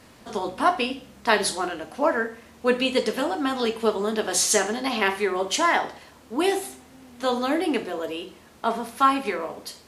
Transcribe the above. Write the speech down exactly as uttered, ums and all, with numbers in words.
Old puppy times one and a quarter would be the developmental equivalent of a seven and a half year old child with the learning ability of a five year old.